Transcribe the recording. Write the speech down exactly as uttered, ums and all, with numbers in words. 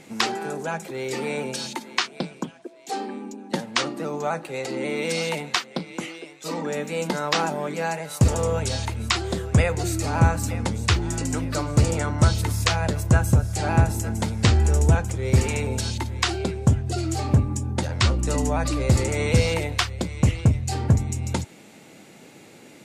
No te voy a creer, ya no te voy a querer. Estuve bien abajo y ahora estoy aquí. Me buscaste a mí, nunca me llamaste, ahora estás atrás de mí. No te voy a creer, ya no te voy a querer.